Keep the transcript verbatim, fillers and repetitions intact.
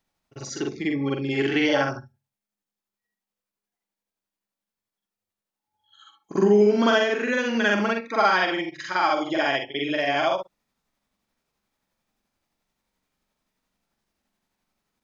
หนังสือพิมพ์วันนี้เรียงรู้ไหมเรื่องนั้นมันกลายเป็นข่าวใหญ่ไปแล้ว